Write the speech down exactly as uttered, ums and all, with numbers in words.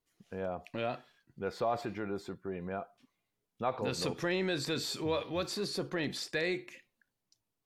Yeah. Yeah. The sausage or the Supreme, yeah. Knuckle. The Supreme is this, what, what's the Supreme? Steak?